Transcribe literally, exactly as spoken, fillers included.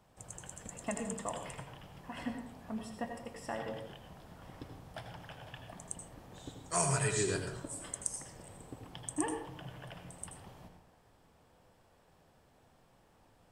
I can't even talk. I'm just that excited. Oh, why'd I do that? Hmm?